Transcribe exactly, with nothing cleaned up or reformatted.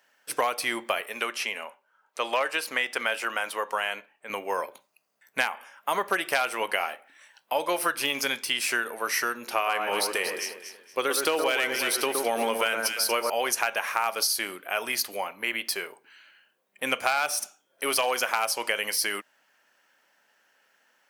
It's brought to you by Indochino, the largest made-to-measure menswear brand in the world. Now, I'm a pretty casual guy. I'll go for jeans and a t-shirt over shirt and tie most days. But there's still weddings, there's still formal events, so I've always had to have a suit, at least one, maybe two. In the past, it was always a hassle getting a suit.